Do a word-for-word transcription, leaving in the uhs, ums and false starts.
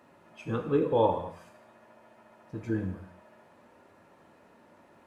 Gently off the dreamer.